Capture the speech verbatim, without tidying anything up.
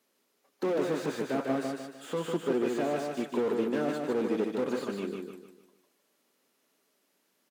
Todas esas etapas son supervisadas y coordinadas por el director de sonido.